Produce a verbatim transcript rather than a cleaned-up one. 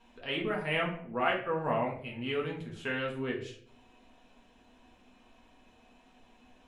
Abraham right or wrong in yielding to Sarah's wish?